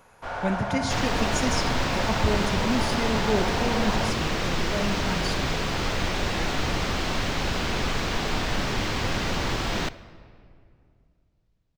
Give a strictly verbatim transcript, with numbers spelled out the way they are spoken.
When the district existed, it operated Lucille Wood Elementary School and Wayne High School.